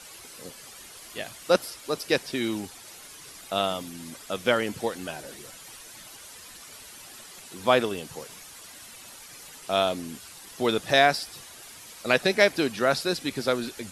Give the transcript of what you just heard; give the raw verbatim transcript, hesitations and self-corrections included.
Yeah, let's let's get to um, a very important matter here. Vitally important. Um, for the past, and I think I have to address this because I was